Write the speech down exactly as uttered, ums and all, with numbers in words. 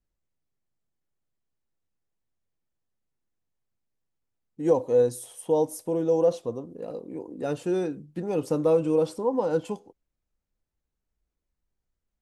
Yok, e, su altı sporuyla uğraşmadım. Ya, yo- yani şöyle bilmiyorum, sen daha önce uğraştın ama yani çok